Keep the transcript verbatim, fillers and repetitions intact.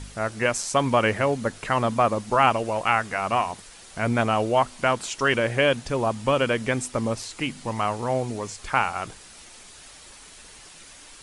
I guess somebody held the counter by the bridle while I got off, and then I walked out straight ahead till I butted against the mesquite where my roan was tied.